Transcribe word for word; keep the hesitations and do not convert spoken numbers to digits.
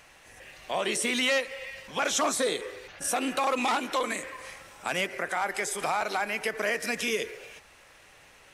और इसीलिए वर्षों से संत और महंतों ने अनेक प्रकार के सुधार लाने के प्रयत्न किए।